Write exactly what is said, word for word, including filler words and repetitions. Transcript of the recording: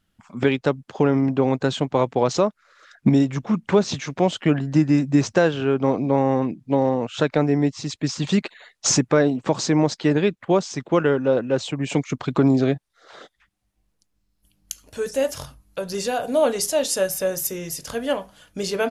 véritable problème d'orientation par rapport à ça. Mais du coup, toi, si tu penses que l'idée des, des stages dans, dans, dans chacun des métiers spécifiques, c'est pas forcément ce qui aiderait, toi, c'est quoi la, la- la solution que tu préconiserais? Peut-être, euh, déjà, non, les stages, ça, ça, c'est c'est très bien. Mais j'ai même